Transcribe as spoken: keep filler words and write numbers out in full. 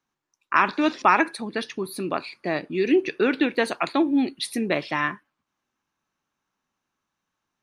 Ардууд бараг цугларч хүйсэн бололтой. Ер нь ч урьд урьдаас олон хүн ирсэн байлаа.